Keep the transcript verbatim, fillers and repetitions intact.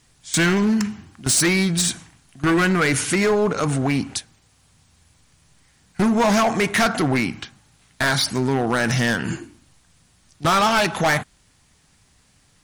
Soon the seeds grew into a field of wheat. "Who will help me cut the wheat?" asked the little red hen. "Not I," quacked